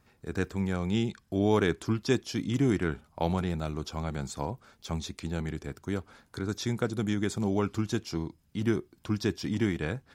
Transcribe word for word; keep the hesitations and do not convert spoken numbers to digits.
대통령이 오월의 둘째 주 일요일을 어머니의 날로 정하면서 정식 기념일이 됐고요. 그래서 지금까지도 미국에서는 오월 둘째 주 일요 둘째 주 일요일에